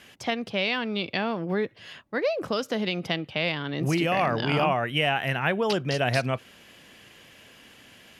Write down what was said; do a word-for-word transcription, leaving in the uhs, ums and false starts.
ten K on you. Oh, we're we're getting close to hitting ten K on Instagram. We are, though. we are, yeah. And I will admit, I have not.